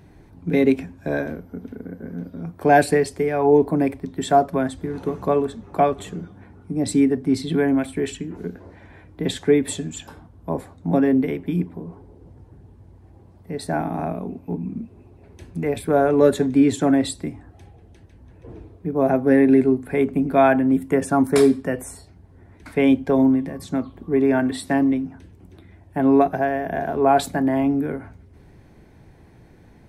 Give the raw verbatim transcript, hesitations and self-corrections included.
Vedic uh, classes, they are all connected to Sattva and spiritual culture. You can see that this is very much descriptions of modern day people. There's, uh, there's uh, lots of dishonesty. People have very little faith in God, and if there's some faith, that's faith only, that's not really understanding. And uh, lust and anger.